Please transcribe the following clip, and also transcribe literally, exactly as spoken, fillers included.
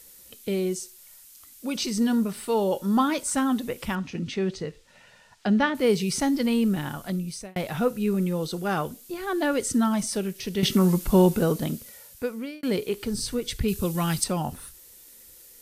is, which is number four, might sound a bit counterintuitive. And that is, you send an email and you say, I hope you and yours are well. Yeah, I know it's nice sort of traditional rapport building, but really it can switch people right off.